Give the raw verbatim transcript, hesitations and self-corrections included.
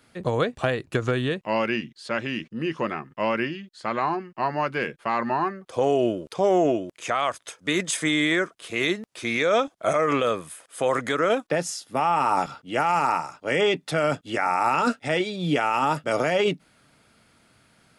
اوه پای گویه آری صحیح میکنم آری سلام آماده فرمان تو تو کارت بیجفیر کید کیا ارلو فرگره Das war ja Rete ja hey ja bereit